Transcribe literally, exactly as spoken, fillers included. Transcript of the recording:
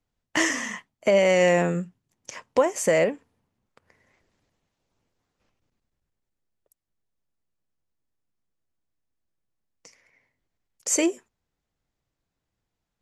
Em, puede ser. Sí,